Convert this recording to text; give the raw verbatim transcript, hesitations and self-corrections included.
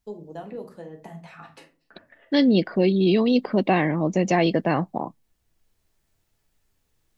个五到六颗的蛋挞。那你可以用一颗蛋，然后再加一个蛋黄。